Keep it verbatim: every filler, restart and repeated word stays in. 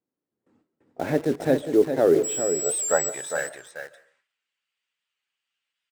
I had to test your courage, the stranger said.